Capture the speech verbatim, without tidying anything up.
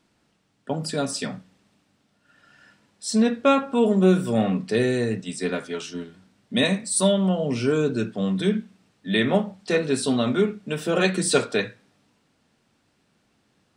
Ponctuation. Ce n'est pas pour me vanter, disait la virgule, mais sans mon jeu de pendule, les mots tels de somnambule ne feraient que sortir.